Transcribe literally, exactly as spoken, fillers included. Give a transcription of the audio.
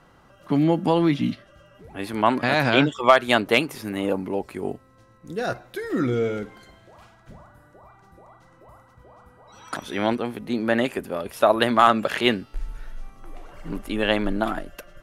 Kom op, Waluigi. Deze man, He, het he. enige waar hij aan denkt is een heel blok, joh. Ja, tuurlijk. Als iemand hem verdient, ben ik het wel. Ik sta alleen maar aan het begin. Omdat iedereen me naait.